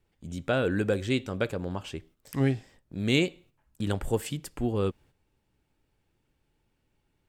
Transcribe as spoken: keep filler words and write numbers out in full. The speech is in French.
Il dit pas le bac G est un bac à bon marché. Oui. Mais il en profite pour euh,